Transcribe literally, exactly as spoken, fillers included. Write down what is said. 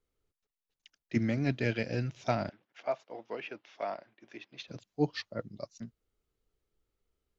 Die Menge der reellen Zahlen umfasst auch solche Zahlen, die sich nicht als Bruch schreiben lassen.